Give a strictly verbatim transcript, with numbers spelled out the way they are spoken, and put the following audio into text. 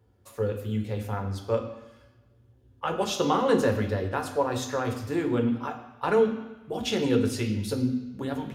for, for U K fans, but I watch the Marlins every day. That's what I strive to do, and I, I don't watch any other teams, and we haven't